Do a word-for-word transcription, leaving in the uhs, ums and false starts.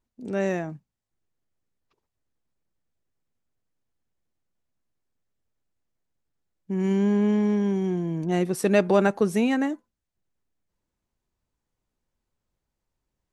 É. Hum, aí você não é boa na cozinha, né?